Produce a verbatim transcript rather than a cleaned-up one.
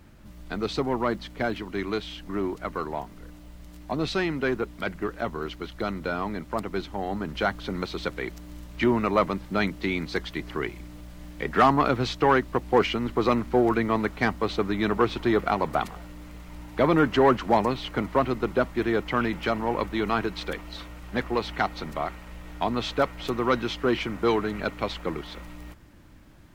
and the civil rights casualty lists grew ever longer. On the same day that Medgar Evers was gunned down in front of his home in Jackson, Mississippi, June eleventh, nineteen sixty-three, a drama of historic proportions was unfolding on the campus of the University of Alabama. Governor George Wallace confronted the Deputy Attorney General of the United States, Nicholas Katzenbach, on the steps of the registration building at Tuscaloosa.